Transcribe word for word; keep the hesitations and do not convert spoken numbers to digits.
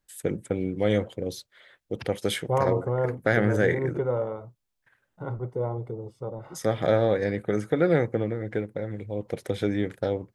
في في المية وخلاص، وتطرطش وبتاع فاهمك وك- كمان، فاهم كنا بنعمل زي. كده. أنا كنت بعمل كده الصراحة. صح اه، يعني كل- كلنا كنا بنعمل كده، فاهم اللي هو الطرطشة دي وبتاع،